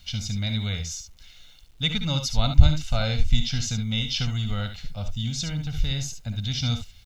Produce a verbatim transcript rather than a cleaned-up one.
in many ways. Liquid Notes one point five features a major rework of the user interface and additional